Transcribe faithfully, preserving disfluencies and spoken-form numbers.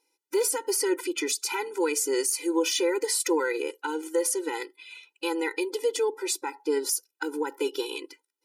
This episode features ten voices who will share the story of this event and their individual perspectives of what they gained.